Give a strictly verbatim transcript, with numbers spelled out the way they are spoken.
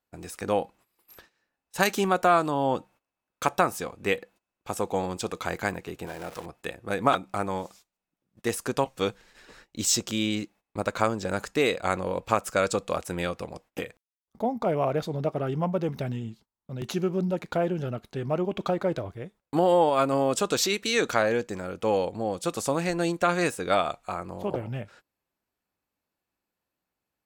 なんですけど、最近またあの買ったんですよ。でパソコンをちょっと買い替えなきゃいけないなと思って、まああのデスクトップ一式また買うんじゃなくて、あのパーツからちょっと集めようと思って。今回はあれ、そのだから今までみたいにあの一部分だけ変えるんじゃなくて丸ごと買い替えたわけ？もうあのちょっと シーピーユー 変えるってなると、もうちょっとその辺のインターフェースがあのそうだよね、